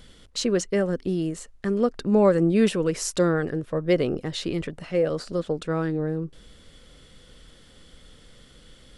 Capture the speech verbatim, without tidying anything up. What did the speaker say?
She was ill at ease, and looked more than usually stern and forbidding as she entered the Hales' little drawing-room.